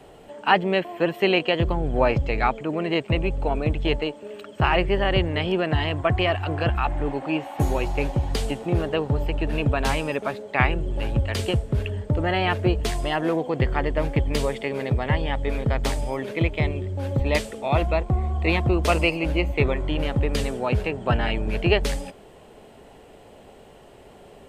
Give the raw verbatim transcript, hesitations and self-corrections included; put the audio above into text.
आज मैं फिर से लेके आ चुका हूँ वॉइस टैग। आप लोगों ने जितने भी कमेंट किए थे सारे के सारे नहीं बनाए, बट यार अगर आप लोगों की इस वॉइस टैग जितनी मतलब हो सके उतनी बनाई, मेरे पास टाइम नहीं था, ठीक है। तो मैंने यहाँ पे मैं आप लोगों को दिखा देता हूँ कितनी वॉइस टैग मैंने बनाई। यहाँ पे मैं करता हूँ होल्ड के लिए कैन सिलेक्ट ऑल पर, तो यहाँ पे ऊपर देख लीजिए सेवनटीन यहाँ पे मैंने वॉइस टैग बनाई हुई है, ठीक है।